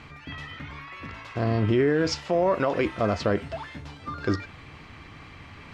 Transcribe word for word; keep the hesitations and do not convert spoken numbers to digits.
And here's four. No, wait. Oh, that's right. Because